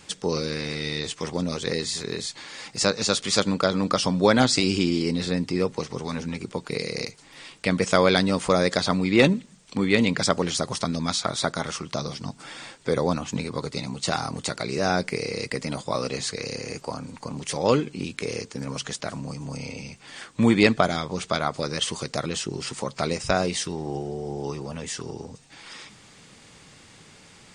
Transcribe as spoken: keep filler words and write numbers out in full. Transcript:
pues pues bueno, es, es, esas, esas prisas nunca nunca son buenas y, y en ese sentido pues pues bueno, es un equipo que, que ha empezado el año fuera de casa muy bien, muy bien y en casa pues les está costando más a sacar resultados, ¿no? Pero bueno, es un equipo que tiene mucha mucha calidad, que, que tiene jugadores eh, con, con mucho gol y que tendremos que estar muy muy muy bien para pues para poder sujetarle su, su fortaleza y su y bueno y su